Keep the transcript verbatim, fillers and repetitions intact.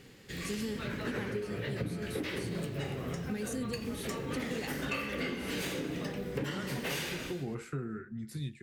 就是一般就是有事出事，没事就不说，做不了。出国是你自己决